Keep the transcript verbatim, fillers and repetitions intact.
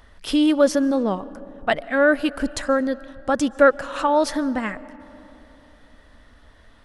Key was in the lock, but ere he could turn it, Buddy Girk hauled him back.